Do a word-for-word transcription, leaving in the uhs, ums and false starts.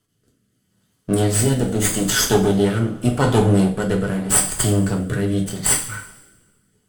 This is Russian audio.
Нельзя допустить, чтобы Лиам и подобные подобрались к тенькам правительства.